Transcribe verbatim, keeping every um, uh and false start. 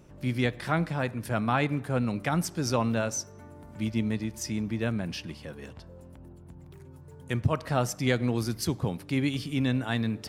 wie wir Krankheiten vermeiden können und ganz besonders, wie die Medizin wieder menschlicher wird. Im Podcast Diagnose Zukunft gebe ich Ihnen einen